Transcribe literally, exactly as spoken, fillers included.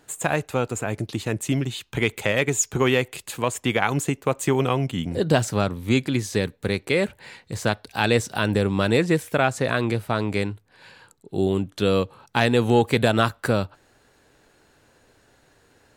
Zeit war das eigentlich ein ziemlich prekäres Projekt, was die Raumsituation anging. Das war wirklich sehr prekär. Es hat alles an der Manegestraße angefangen und äh, eine Woche danach äh,